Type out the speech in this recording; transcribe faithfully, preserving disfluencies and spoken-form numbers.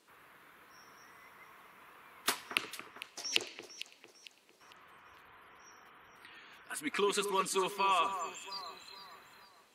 That's my closest one so far.